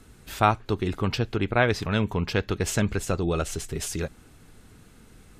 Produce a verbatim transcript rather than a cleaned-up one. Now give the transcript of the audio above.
il fatto che il concetto di privacy non è un concetto che è sempre stato uguale a se stessi.